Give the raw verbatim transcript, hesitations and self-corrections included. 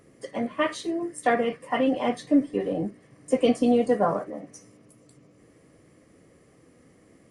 and Hatchu started cutting-edge computing to continue development.